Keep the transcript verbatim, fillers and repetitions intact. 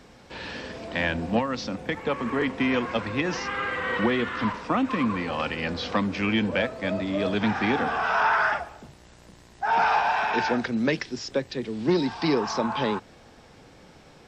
And Morrison picked up a great deal of his way of confronting the audience from Julian Beck and the uh, Living Theater. If one can make the spectator really feel some pain,